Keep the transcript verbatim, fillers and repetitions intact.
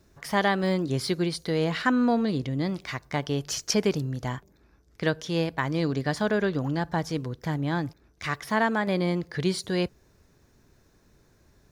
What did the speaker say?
각 사람은 예수 그리스도의 한 몸을 이루는 각각의 지체들입니다. 그렇기에 만일 우리가 서로를 용납하지 못하면 각 사람 안에는 그리스도의